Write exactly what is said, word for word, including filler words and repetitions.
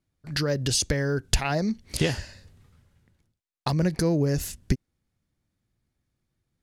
dread, despair time. Yeah. I'm going to go with